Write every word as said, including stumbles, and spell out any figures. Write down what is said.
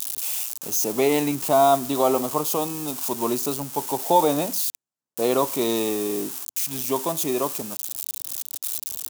Este Bellingham, digo, a lo mejor son futbolistas un poco jóvenes, pero que pues, yo considero que nos